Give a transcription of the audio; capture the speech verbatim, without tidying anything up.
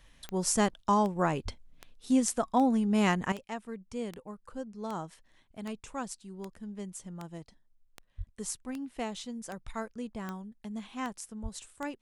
will set all right. He is the only man I ever did or could love, and I trust you will convince him of it. The spring fashions are partly down, and the hats the most frightful